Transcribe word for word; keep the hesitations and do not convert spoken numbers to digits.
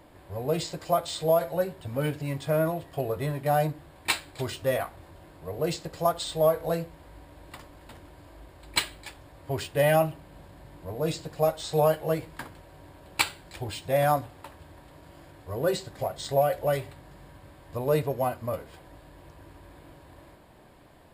Release the clutch slightly to move the internals, pull it in again, push down. Release the clutch slightly, push down, release the clutch slightly, push down, release the clutch slightly, the lever won't move.